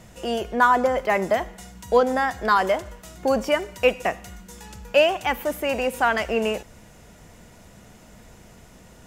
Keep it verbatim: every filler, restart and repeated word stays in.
E നാല് രണ്ട് ഒന്ന് നാല് പൂജ്യം എട്ട്. എ എഫ് സീരീസ് ആണ് ഇനി